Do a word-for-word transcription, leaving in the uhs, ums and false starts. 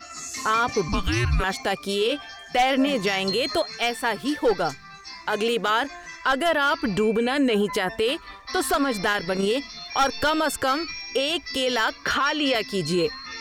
आप बगैर नाश्ता किए तैरने जाएंगे तो ऐसा ही होगा। अगली बार अगर आप डूबना नहीं चाहते तो समझदार बनिए और कम से कम एक केला खा लिया कीजिए।